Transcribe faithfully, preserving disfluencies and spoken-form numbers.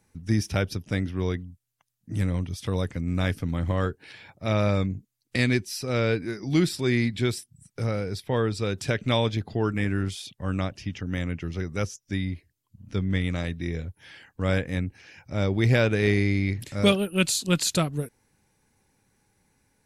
these types of things really, you know, just are like a knife in my heart. Um, and it's uh, loosely just uh, as far as uh, technology coordinators are not teacher managers. That's the the main idea, right? And uh, we had a uh, well. Let's let's stop right.